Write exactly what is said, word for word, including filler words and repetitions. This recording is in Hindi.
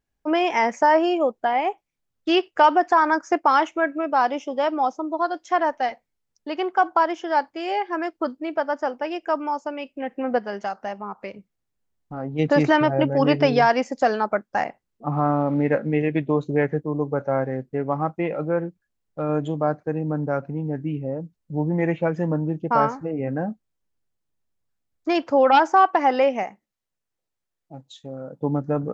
में ऐसा ही होता है कि कब अचानक से पांच मिनट में बारिश हो जाए, मौसम बहुत अच्छा रहता है, लेकिन कब बारिश हो जाती है हमें खुद नहीं पता चलता कि कब मौसम एक मिनट में बदल जाता है वहां पे। हाँ ये तो चीज इसलिए तो हमें है, अपनी मैंने पूरी भी। तैयारी से चलना पड़ता है। हाँ मेरा मेरे भी दोस्त गए थे तो वो लोग बता रहे थे वहां पे अगर अ, जो बात करें मंदाकिनी नदी है, वो भी मेरे ख्याल से मंदिर के पास हाँ, में ही है ना। नहीं थोड़ा सा पहले है। अच्छा तो मतलब